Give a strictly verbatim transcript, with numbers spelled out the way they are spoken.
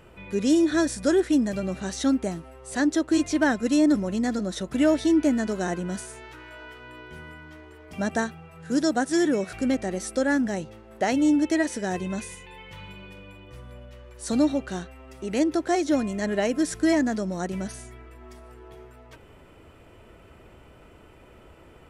グリーンハウスドルフィンなどのファッション店、産直市場アグリエの森などの食料品店などがあります。また、フードバズールを含めたレストラン街、ダイニングテラスがあります。その他、イベント会場になるライブスクエアなどもあります。